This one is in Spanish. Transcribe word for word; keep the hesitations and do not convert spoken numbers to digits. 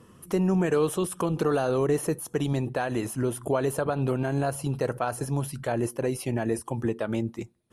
Existen numerosos controladores experimentales, los cuales abandonan las interfaces musicales tradicionales completamente.